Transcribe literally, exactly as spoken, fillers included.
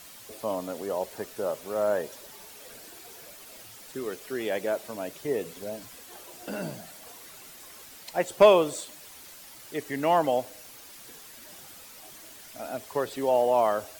phone that we all picked up, right. Two or three I got for my kids, right? I suppose if you're normal, of course you all are,